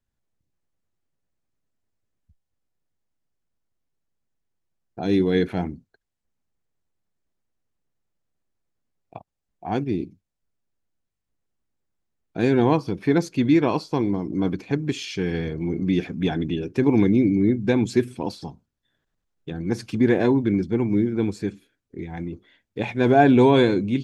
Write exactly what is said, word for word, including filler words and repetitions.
ايوه ايوه فاهم. عادي. ايوه انا واصل في ناس كبيره اصلا ما, ما بتحبش، آه، م- بيحب يعني بيعتبروا منير منير ده مسف اصلا. يعني الناس الكبيره قوي بالنسبه لهم منير ده مسف يعني. احنا بقى اللي هو جيل